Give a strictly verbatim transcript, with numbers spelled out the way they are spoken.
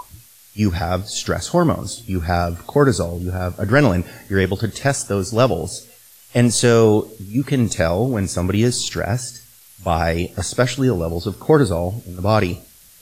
you have stress hormones, you have cortisol, you have adrenaline. You're able to test those levels. And so you can tell when somebody is stressed by especially the levels of cortisol in the body.